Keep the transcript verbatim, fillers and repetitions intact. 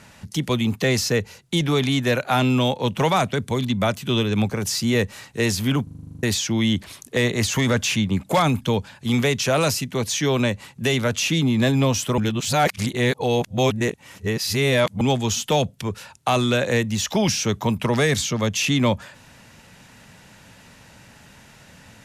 tipo di intese i due leader hanno trovato, e poi il dibattito delle democrazie eh, sviluppate sui, eh, sui vaccini. Quanto invece alla situazione dei vaccini nel nostro eh, o eh, se è un nuovo stop al eh, discusso e controverso vaccino